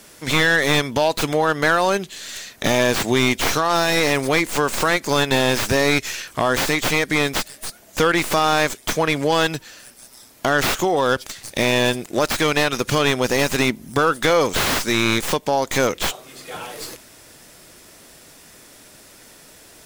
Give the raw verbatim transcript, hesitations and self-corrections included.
Here in Baltimore, Maryland, as we try and wait for Franklin as they are state champions, thirty-five twenty-one our score. And let's go now to the podium with Anthony Burgos, the football coach.